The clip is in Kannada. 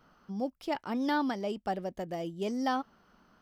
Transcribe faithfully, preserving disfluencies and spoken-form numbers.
ಮುಖ್ಯ ಅಣ್ಣಾಮಲೈ ಪರ್ವತದ ಎಲ್ಲಾ